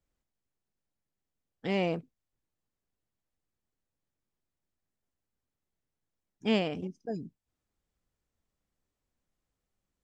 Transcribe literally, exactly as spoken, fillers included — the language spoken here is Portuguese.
É, é, isso aí.